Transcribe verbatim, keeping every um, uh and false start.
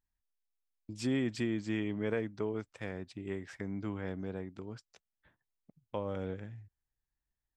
जी जी जी, मेरा एक दोस्त है जी, एक सिंधु है मेरा एक दोस्त। और